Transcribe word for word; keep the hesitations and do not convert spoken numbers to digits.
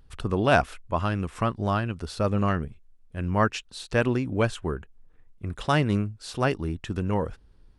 to the left behind the front line of the Southern Army and marched steadily westward, inclining slightly to the north.